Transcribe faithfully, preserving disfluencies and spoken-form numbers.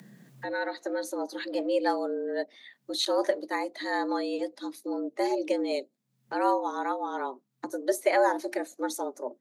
أنا رُحت مرسى مطروح جميلة وال والشواطئ بتاعتها مَيّتها في منتهى الجمال، روعة، روعة، روعة، هتتبسطي أوي على فكرة في مرسى مطروح.